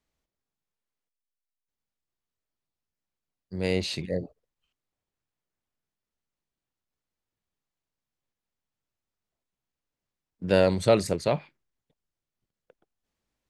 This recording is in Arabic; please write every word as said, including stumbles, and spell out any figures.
ماشي جامد. ده مسلسل صح؟